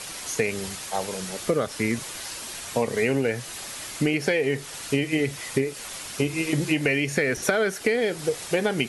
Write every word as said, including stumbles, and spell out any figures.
se encabronó, pero así horrible. Me dice, y, y, y, y, y, y me dice, ¿sabes qué? Ven a mi